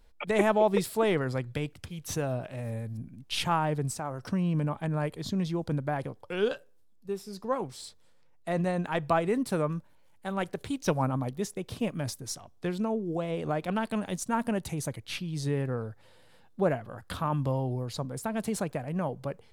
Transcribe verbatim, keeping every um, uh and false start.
they have all these flavors like baked pizza and chive and sour cream. And, and like, as soon as you open the bag, you're like, this is gross. And then I bite into them. And like the pizza one, I'm like, this, they can't mess this up. There's no way. Like, I'm not going to, it's not going to taste like a Cheez-It or whatever, a combo or something. It's not going to taste like that. I know, but